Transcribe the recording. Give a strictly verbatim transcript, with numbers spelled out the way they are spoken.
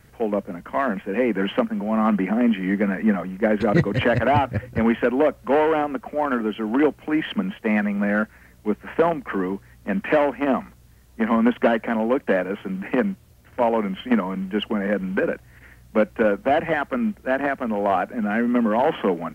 pulled up in a car and said, hey, there's something going on behind you. You're going to, you know, you guys ought to go check it out. And we said, look, go around the corner. There's a real policeman standing there with the film crew and tell him. You know, and this guy kind of looked at us and, and followed and, you know, and just went ahead and did it. But uh, that happened, that happened a lot. And I remember also one